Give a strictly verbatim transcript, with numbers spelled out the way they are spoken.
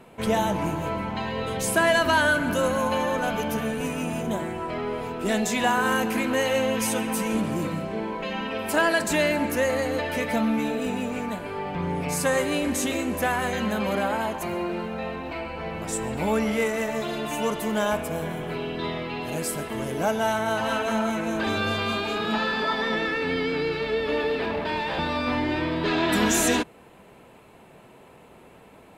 Stai lavando la vetrina, piangi lacrime sottili tra la gente che cammina. Sei incinta innamorata, ma sua moglie fortunata resta quella là. Tu sei